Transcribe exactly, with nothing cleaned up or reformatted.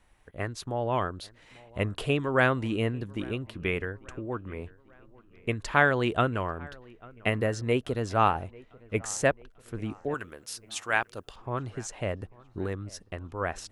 and small arms, and came around the end of the incubator toward me, entirely unarmed and as naked as I, except for the ornaments strapped upon his head, limbs, and breast.